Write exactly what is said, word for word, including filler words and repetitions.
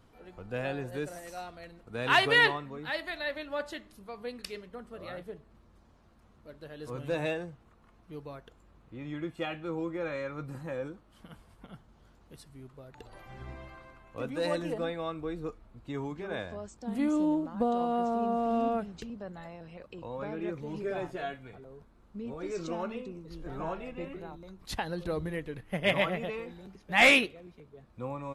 What the hell is this? What the hell is going on, boy? I will, I will watch it. Wing Gaming, don't worry, I will. What the hell is going on? What the hell? You bot. ये YouTube chat पे हो क्या रहा है यार? What the hell? It's Viewbot. What the hell is going on, boys? क्या हो क्या रहा है? Viewbot. Oh my God, ये हो क्या रहा है chat में? Oh ये Ronnie, Ronnie ने channel terminated. Ronnie ने? नहीं. No no.